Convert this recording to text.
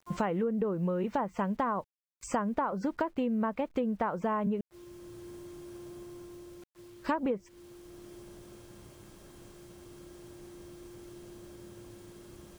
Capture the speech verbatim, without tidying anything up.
phải luôn đổi mới và sáng tạo. Sáng tạo giúp các team marketing tạo ra những khác biệt.